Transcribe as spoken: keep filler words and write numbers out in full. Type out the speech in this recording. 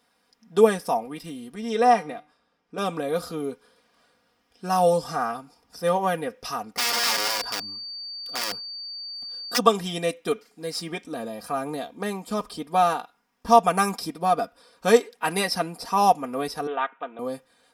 ด้วยสองวิธีวิธีแรกเนี่ยเริ่มเลยก็คือเราหา self awareness ผ่านการทำเออคือบางทีในจุดในชีวิตหลายๆครั้งเนี่ยแม่งชอบคิดว่าชอบมานั่งคิดว่าแบบเฮ้ยอันเนี้ยฉันชอบมันนะเว้ยฉันรักมันนะเว้ย